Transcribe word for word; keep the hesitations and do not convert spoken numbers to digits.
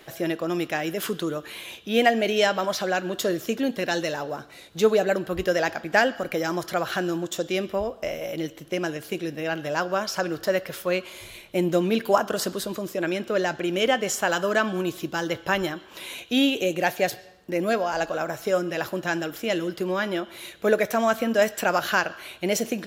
económica y de futuro. Y en Almería vamos a hablar mucho del ciclo integral del agua. Yo voy a hablar un poquito de la capital porque llevamos trabajando mucho tiempo eh, en el tema del ciclo integral del agua. Saben ustedes que fue en dos mil cuatro se puso en funcionamiento la primera desaladora municipal de España y eh, gracias de nuevo a la colaboración de la Junta de Andalucía en los últimos años, pues lo que estamos haciendo es trabajar en ese ciclo